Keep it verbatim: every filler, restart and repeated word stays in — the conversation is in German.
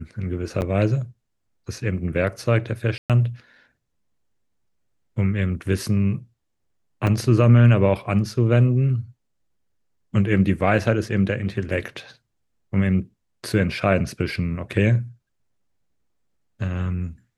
in gewisser Weise. Das ist eben ein Werkzeug, der Verstand, um eben Wissen anzusammeln, aber auch anzuwenden. Und eben die Weisheit ist eben der Intellekt, um eben zu entscheiden zwischen, okay, ähm,